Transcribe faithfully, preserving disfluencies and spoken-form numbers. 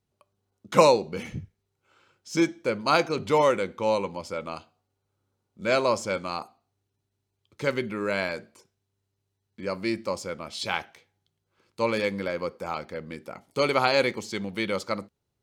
Kobe. Sitten Michael Jordan kolmosena. Nelosena Kevin Durant. Ja vitosena Shaq. Tolle jengille ei voi tehdä oikein mitään. Toi oli vähän eri kuin siinä mun videossa. Kannattaa